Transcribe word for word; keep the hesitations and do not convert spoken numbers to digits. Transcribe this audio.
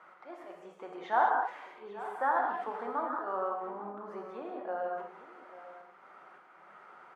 Ça existait déjà, et ça, il faut vraiment que vous nous aidiez. Euh,